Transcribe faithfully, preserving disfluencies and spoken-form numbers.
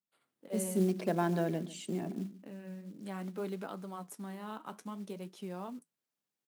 Eee, Kesinlikle, ben de öyle düşünüyorum. eee, yani, böyle bir adım atmaya atmam gerekiyor.